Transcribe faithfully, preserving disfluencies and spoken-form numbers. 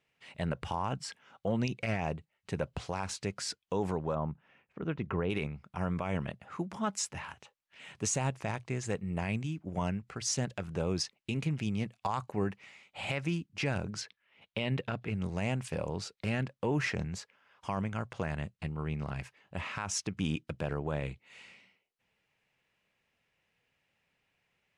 And the pods only add to the plastic's overwhelm, further degrading our environment. Who wants that? The sad fact is that ninety-one percent of those inconvenient, awkward, heavy jugs end up in landfills and oceans, harming our planet and marine life. There has to be a better way.